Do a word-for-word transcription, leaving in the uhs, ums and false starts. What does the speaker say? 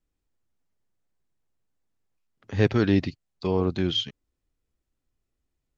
Hep öyleydik. Doğru diyorsun.